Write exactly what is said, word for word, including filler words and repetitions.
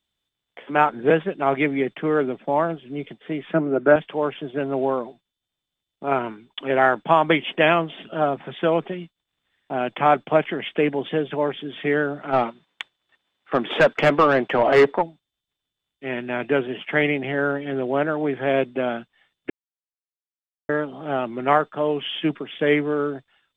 come out and visit, and I'll give you a tour of the farms, and you can see some of the best horses in the world. Um, at our Palm Beach Downs uh, facility, uh, Todd Pletcher stables his horses here um, from September until April, and uh, does his training here in the winter. We've had uh, uh, Monarchos, Super Saver,